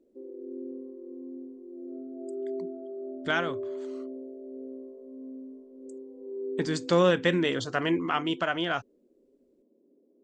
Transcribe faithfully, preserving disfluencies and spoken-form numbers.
Claro. Entonces todo depende. O sea, también a mí, para mí, el